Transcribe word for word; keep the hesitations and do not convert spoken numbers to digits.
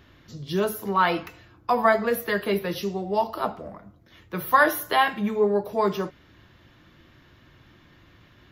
just like a regular staircase that you will walk up on. The first step, you will record your